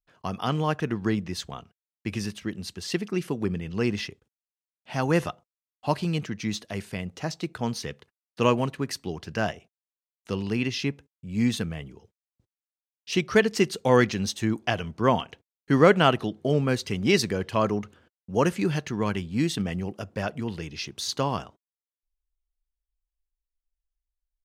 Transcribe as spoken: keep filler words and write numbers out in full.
I'm unlikely to read this one because it's written specifically for women in leadership. However, Hocking introduced a fantastic concept that I wanted to explore today, the Leadership User Manual. She credits its origins to Adam Bryant, who wrote an article almost ten years ago titled, "What if you had to write a user manual about your leadership style?"